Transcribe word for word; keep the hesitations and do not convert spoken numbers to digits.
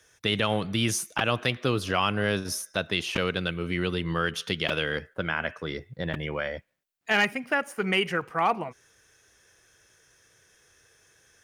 they don't these I don't think those genres that they showed in the movie really merge together thematically in any way. And I think that's the major problem.